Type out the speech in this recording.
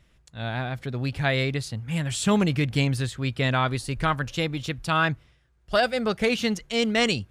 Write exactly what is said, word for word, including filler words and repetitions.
uh, after the week hiatus. And, man, there's so many good games this weekend, obviously. Conference championship time. Playoff implications in many.